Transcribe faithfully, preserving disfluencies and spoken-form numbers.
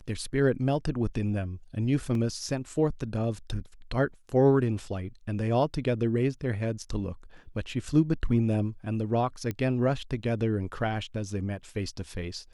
Their spirit melted within them, and Euphemus sent forth the dove to dart forward in flight, and they all together raised their heads to look. But she flew between them, and the rocks again rushed together and crashed as they met face to face.